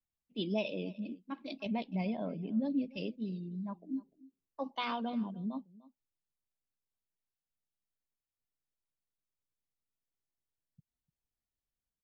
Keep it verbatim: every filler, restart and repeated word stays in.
tỷ lệ những mắc những cái bệnh đấy ở những nước như thế thì nó cũng không cao đâu mà, đúng không?